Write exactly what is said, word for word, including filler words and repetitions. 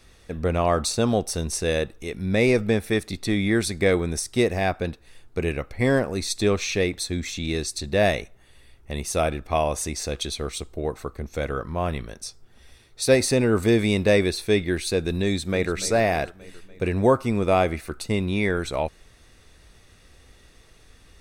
Bernard Simelton said, "It may have been fifty-two years ago when the skit happened, but it apparently still shapes who she is today." And he cited policies such as her support for Confederate monuments. State Senator Vivian Davis Figures said the news made her sad, but in working with Ivy for ten years, all